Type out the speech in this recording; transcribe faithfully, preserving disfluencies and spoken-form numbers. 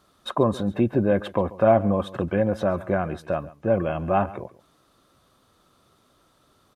Es consentite de exportar nostre benes a Afghanistan per le embargo.